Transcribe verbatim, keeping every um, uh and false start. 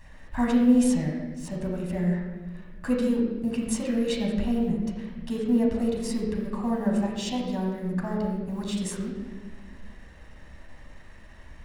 "Pardon me, sir," said the wayfarer. "Could you, in consideration of payment, give me a plate of soup in the corner of that shed yonder in the garden in which to sleep?"